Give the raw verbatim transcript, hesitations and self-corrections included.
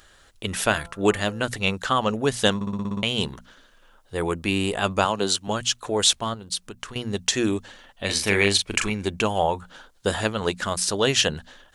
in fact, would have nothing in common with them. Name. There would be about as much correspondence between the two as there is between the dog, the heavenly constellation,